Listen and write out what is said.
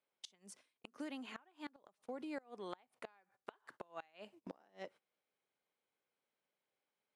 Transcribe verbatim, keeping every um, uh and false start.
including how to handle a forty-year-old lifeguard fuckboy. What?